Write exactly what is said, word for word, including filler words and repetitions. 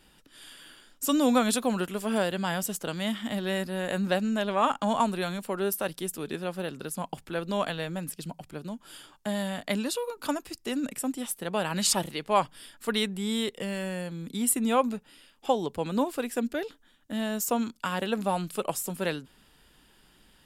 Så noen ganger så kommer du til å få høre meg og søstera mi, eller en venn, eller hva. Og andre ganger får du sterke historier fra foreldre som har opplevd noe, eller mennesker som har opplevd noe. Eh, eller så kan jeg putte inn ikke sant, gjester jeg bare er nysgjerrig på. Fordi de eh, i sin jobb holder på med noe, for eksempel, eh, som er relevant for oss som foreldre.